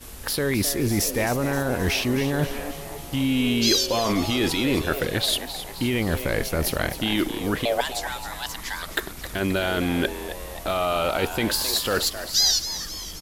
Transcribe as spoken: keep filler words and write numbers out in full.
her? Is he stabbing her or shooting her? He, um, he is eating her face. Eating her face, that's right. He, he runs her over with a truck. And then, uh, I think starts